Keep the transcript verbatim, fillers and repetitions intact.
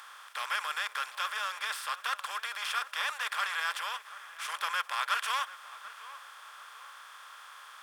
તમે મને ગંતવ્ય અંગે સતત ખોટી દિશા કેમ દેખાડી રહ્યા છો? શું તમે પાગલ છો?